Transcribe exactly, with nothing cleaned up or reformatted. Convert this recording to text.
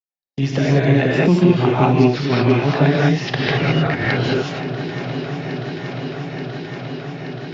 Dies ist einer der letzten privaten Zugangsreisen.